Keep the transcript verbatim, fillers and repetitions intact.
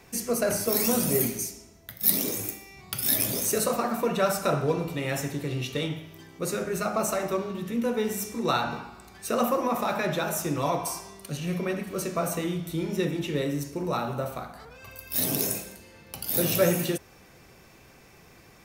esse processo algumas vezes. Se a sua faca for de aço carbono, que nem essa aqui que a gente tem, você vai precisar passar em torno de trinta vezes para o lado. Se ela for uma faca de aço inox, a gente recomenda que você passe aí quinze a vinte vezes por lado da faca. Então a gente vai repetir